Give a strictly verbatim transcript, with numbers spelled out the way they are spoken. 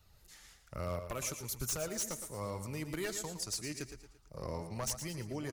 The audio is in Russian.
По расчетам специалистов, в ноябре солнце светит в Москве не более